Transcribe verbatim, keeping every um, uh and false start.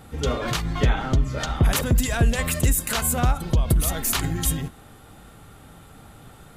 Also Dialekt ist krasser. Du sagst easy.